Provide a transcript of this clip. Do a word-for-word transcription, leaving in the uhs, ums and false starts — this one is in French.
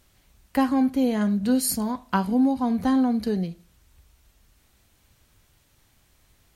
quarante et un, deux cents à Romorantin-Lanthenay